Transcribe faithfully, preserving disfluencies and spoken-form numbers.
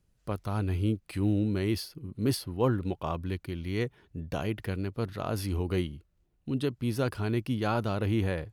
پتہ نہیں کیوں میں اس مس ورلڈ مقابلے کے لیے ڈائٹ کرنے پر راضی ہو گئی۔ مجھے پیزا کھانے کی یاد آ رہی ہے۔